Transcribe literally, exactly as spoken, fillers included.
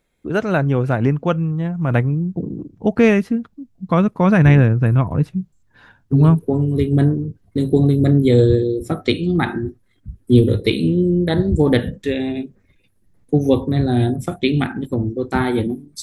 rất là nhiều giải liên quân nhá, mà đánh cũng ok đấy chứ, có có giải này là giải nọ đấy chứ, đúng không? Liên quân liên minh liên quân liên minh giờ phát triển mạnh, nhiều đội tuyển đánh vô địch ờ, khu vực nên là nó phát triển mạnh, chứ còn Dota giờ nó